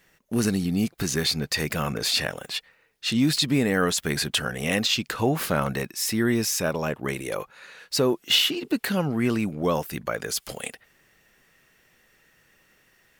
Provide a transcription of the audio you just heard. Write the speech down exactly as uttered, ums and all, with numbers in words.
was in a unique position to take on this challenge. She used to be an aerospace attorney, and she co-founded Sirius Satellite Radio, so she'd become really wealthy by this point.